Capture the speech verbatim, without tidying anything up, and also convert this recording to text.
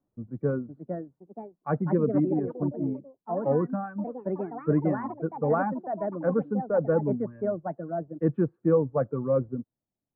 Because, because I could give a B B a Twinkie all the time, but again, but again the, the last, ever since that Bedlam win, it just feels like the rugs. It just feels like the rugs.